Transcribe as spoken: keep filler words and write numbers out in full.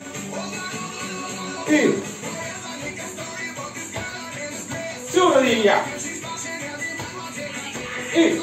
И сюда линия. И